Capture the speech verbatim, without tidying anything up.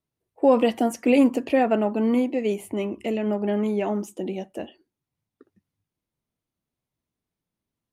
Hovrätten skulle inte pröva någon ny bevisning eller några nya omständigheter.